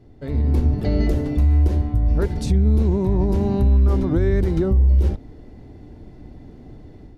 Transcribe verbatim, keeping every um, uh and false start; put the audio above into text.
Heard the tune on the radio.